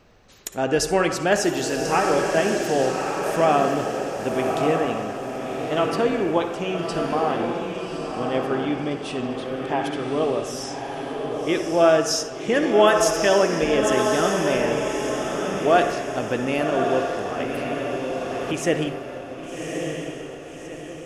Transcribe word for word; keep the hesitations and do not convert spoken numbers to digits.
Uh, this morning's message is entitled Thankful from the Beginning. And I'll tell you what came to mind whenever you mentioned Pastor Willis. It was him once telling me as a young man what a banana looked like. He said he